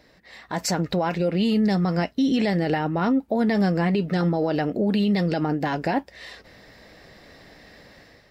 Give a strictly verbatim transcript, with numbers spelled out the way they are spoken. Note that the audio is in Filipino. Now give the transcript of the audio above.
at sanktuaryo rin ng mga iilan na lamang o nanganganib ng mawalang uri ng lamang dagat